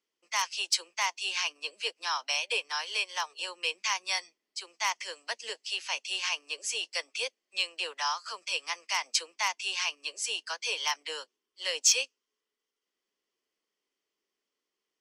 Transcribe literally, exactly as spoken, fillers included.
Ta khi chúng ta thi hành những việc nhỏ bé để nói lên lòng yêu mến tha nhân, chúng ta thường bất lực khi phải thi hành những gì cần thiết, nhưng điều đó không thể ngăn cản chúng ta thi hành những gì có thể làm được. Lời trích